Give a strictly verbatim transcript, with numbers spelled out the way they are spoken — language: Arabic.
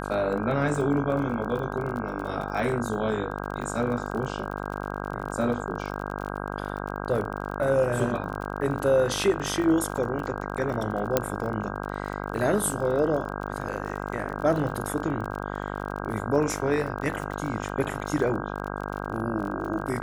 فاللي انا عايز اقوله بقى من الموضوع ده كله، ان لما عيل صغير يصرخ في وشك يصرخ في وشك. طيب آه انت الشيء بالشيء يذكر وانت بتتكلم عن موضوع الفطام ده. العيال الصغيره يعني بعد ما بتتفطم ويكبروا شويه بياكلوا كتير بياكلوا كتير قوي